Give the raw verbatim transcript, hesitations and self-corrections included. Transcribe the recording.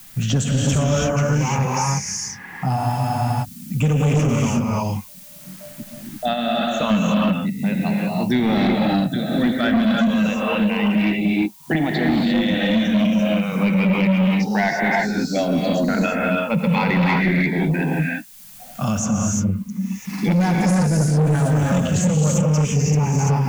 Just recharge, relax, uh, get away from it all. Uh, so I'll, I'll do a, do a forty-five minute one ninety pretty much every day. Uh, like like like practice as well as just kind of let the body lead you a little bit. Awesome. Awesome. Well, Matt, this has been a full hour. Thank you so much for taking the time out.